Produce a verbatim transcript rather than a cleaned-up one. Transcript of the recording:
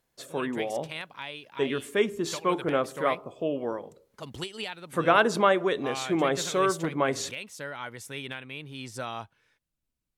for you all, camp, I, that your faith is spoken of throughout the whole world. Completely out of the blue. For God is my witness, uh, whom I serve really with my... He's a gangster, obviously, you know what I mean? He's... Uh,